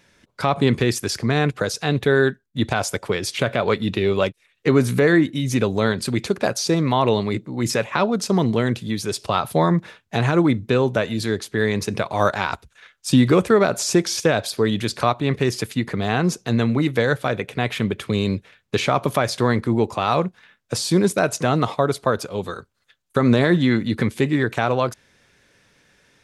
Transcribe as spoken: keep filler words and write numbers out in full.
Copy and paste this command, press enter, you pass the quiz, check out what you do. Like, it was very easy to learn. So we took that same model and we we said, how would someone learn to use this platform? And how do we build that user experience into our app? So you go through about six steps where you just copy and paste a few commands, and then we verify the connection between the Shopify store and Google Cloud. As soon as that's done, the hardest part's over. From there, you you configure your catalog.